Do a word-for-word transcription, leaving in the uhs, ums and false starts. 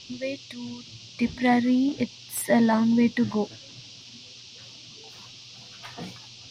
Way to Tipperary, it's a long way to go.